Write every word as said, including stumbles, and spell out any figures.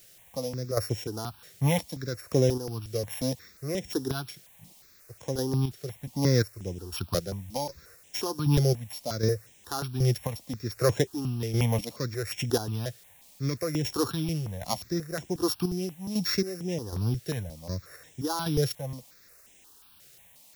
kolejnego Assassina, nie chcę grać w kolejne Watch Dogsy, nie chcę grać w kolejny Need for Speed, nie jest to dobrym przykładem, bo co by nie mówić stary, każdy Need for Speed jest trochę inny, mimo że chodzi o ściganie, no to jest trochę inny, a w tych grach po prostu nie, nic się nie zmienia, no i tyle, no. Ja jestem